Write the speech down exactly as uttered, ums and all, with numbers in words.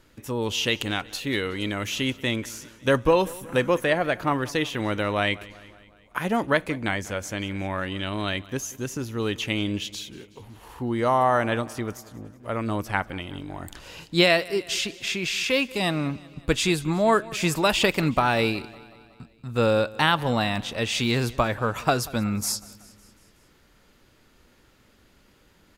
it's a little shaken up too. You know, she thinks they're both, they both, they have that conversation where they're like, I don't recognize us anymore. You know, like this, this has really changed who we are, and I don't see what's, I don't know what's happening anymore. Yeah, it, she, she's shaken, but she's more, she's less shaken by the avalanche as she is by her husband's